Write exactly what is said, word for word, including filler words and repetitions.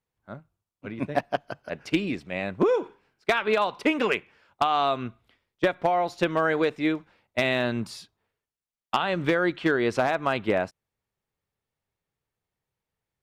Huh? What do you think? A tease, man. Woo! It's got me all tingly. Um, Jeff Parles, Tim Murray with you. And I am very curious. I have my guess.